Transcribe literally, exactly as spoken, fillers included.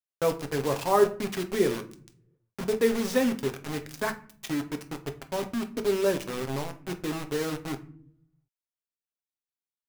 felt that they were hard to get rid of, and that they resented an exactitude which was the produce of a leisure not within their youth.